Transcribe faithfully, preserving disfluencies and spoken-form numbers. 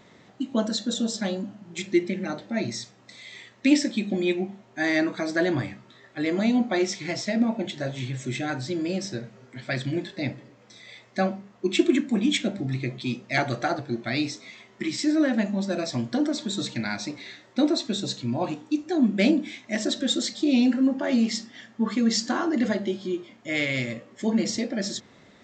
e quantas pessoas saem de determinado país. Pensa aqui comigo é, no caso da Alemanha. A Alemanha é um país que recebe uma quantidade de refugiados imensa faz muito tempo. Então, o tipo de política pública que é adotado pelo país precisa levar em consideração tanto as pessoas que nascem, tanto as pessoas que morrem e também essas pessoas que entram no país. Porque o Estado ele vai ter que é, fornecer para essas